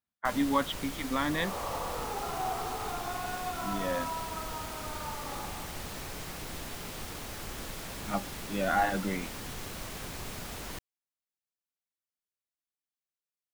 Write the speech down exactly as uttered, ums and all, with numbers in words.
Have you watched Peaky Blinders? Yeah. Uh, yeah, I agree.